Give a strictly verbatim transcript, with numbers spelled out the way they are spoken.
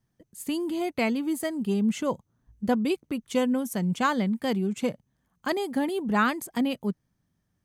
સિંઘે television game show 'the big પિક્ચર'નું સંચાલન કર્યું છે અને ઘણી બ્રાન્ડ્સ અને ઉત